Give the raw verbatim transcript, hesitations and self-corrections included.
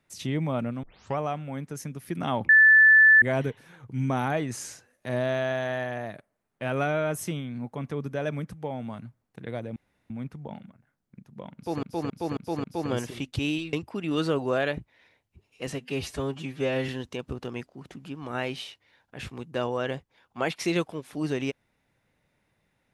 assistir, mano, eu não vou falar muito assim do final, tá ligado? Mas é, ela, assim, o conteúdo dela é muito bom, mano, tá ligado? É muito bom, mano. Muito bom. Pô, Só- pô, só- pô, só- pô, só- pô, só mano, esse- fiquei bem curioso agora. Essa questão de viagem no tempo eu também curto demais. Acho muito da hora. Por mais que seja confuso ali